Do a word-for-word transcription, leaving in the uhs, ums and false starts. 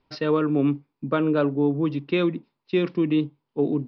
sewal mum bangal gobuji kewɗi certuɗi o uddi